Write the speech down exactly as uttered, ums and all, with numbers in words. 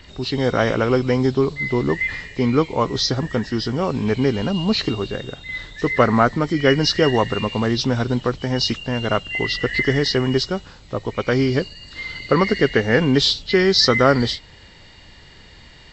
पूछेंगे, राय अलग अलग देंगे दो दो लोग तीन लोग, और उससे हम कंफ्यूज होंगे और निर्णय लेना मुश्किल हो जाएगा। तो परमात्मा की गाइडेंस क्या, वो आप ब्रह्मा कुमारीज में हर दिन पढ़ते हैं, सीखते हैं। अगर आप कोर्स कर चुके हैं सेवन डेज का तो आपको पता ही है। परमात्मा कहते हैं निश्चय सदा निश्चय